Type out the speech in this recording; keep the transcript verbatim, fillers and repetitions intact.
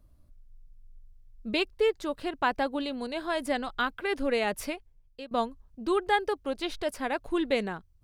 ব্যক্তির চোখের পাতাগুলি মনে হয় যেন আঁকড়ে ধরে আছে এবং দুর্দান্ত প্রচেষ্টা ছাড়া খুলবে না।